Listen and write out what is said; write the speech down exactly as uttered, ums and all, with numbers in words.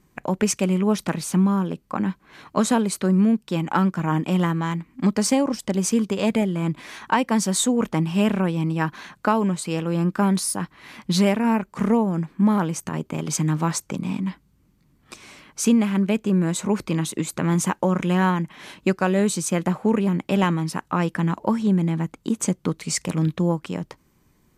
Opiskeli luostarissa maallikkona, osallistui munkkien ankaraan elämään, mutta seurusteli silti edelleen aikansa suurten herrojen ja kaunosielujen kanssa Gérard Croon maallistaiteellisena vastineena. Sinne hän veti myös ruhtinasystävänsä Orleán, joka löysi sieltä hurjan elämänsä aikana ohimenevät itsetutkiskelun tuokiot.